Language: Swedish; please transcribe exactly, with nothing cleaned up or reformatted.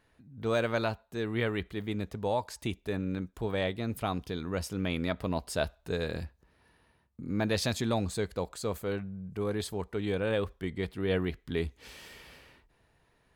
Då är det väl att Rhea Ripley vinner tillbaks titeln på vägen fram till WrestleMania på något sätt. Men det känns ju långsökt också, för då är det svårt att göra det uppbygget Rhea Ripley.